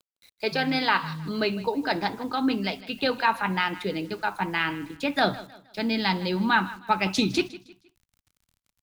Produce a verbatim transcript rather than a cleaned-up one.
Thế cho nên là mình cũng cẩn thận, không có mình lại cái kêu ca phàn nàn, chuyển thành kêu ca phàn nàn thì chết dở. Cho nên là nếu mà hoặc là chỉ trích